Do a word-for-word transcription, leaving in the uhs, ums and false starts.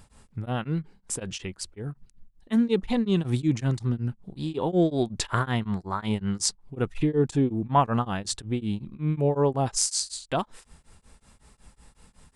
"Then," said Shakespeare, "in the opinion of you gentlemen, we old-time lions would appear to modern eyes to be more or less stuff?"